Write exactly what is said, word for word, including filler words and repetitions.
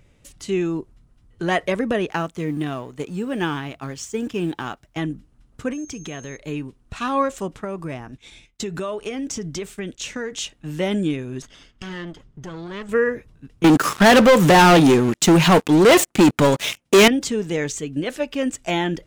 to let everybody out there know that you and I are syncing up and putting together a powerful program to go into different church venues and deliver incredible value to help lift people into their significance and